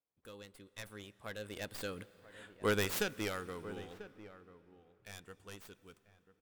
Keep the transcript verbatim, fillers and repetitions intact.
go into every part of the episode where they said the Argo rule and replace it with